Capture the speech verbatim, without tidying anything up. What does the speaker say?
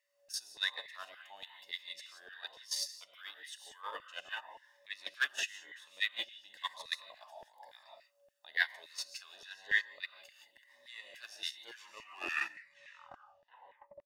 this is like a turning point in K D's career. Like, he's a great scorer in general, but he's a great shooter, so maybe he becomes like an alpha guy. Like, after this Achilles injury, like, yeah, because there's no way